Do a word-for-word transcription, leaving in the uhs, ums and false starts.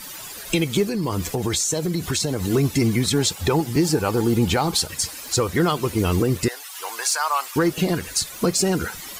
In a given month, over seventy percent of LinkedIn users don't visit other leading job sites. So if you're not looking on LinkedIn, you'll miss out on great candidates like Sandra.